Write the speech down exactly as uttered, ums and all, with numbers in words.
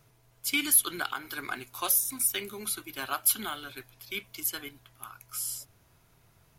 Ziel ist unter anderem eine Kostensenkung sowie der rationellere Betrieb dieser Windparks.